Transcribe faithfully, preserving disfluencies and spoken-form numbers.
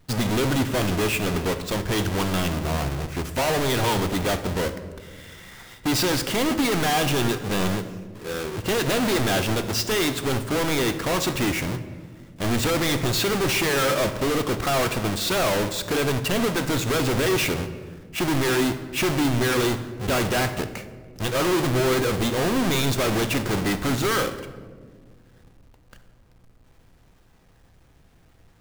This is the Liberty Fund edition of the book. It's on page one ninety-nine. If you're following at home, if you got the book. He says, can it be imagined then, uh, can it then be imagined that the states, when forming a constitution and reserving a considerable share of political power to themselves, could have intended that this reservation should be merely, should be merely didactic and utterly devoid of the only means by which it could be preserved?